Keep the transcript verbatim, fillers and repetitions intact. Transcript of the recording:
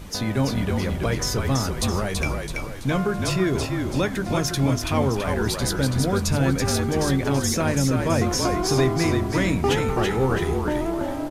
so you don't need to be a bike savant to ride them. Number two, Lectric wants to empower riders to spend more time exploring outside on their bikes, so they've made range a priority.